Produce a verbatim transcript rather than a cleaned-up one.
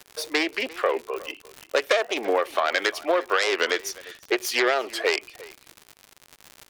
maybe pro boogie. Like, that'd be more fun, and it's more brave, and it's it's your own take.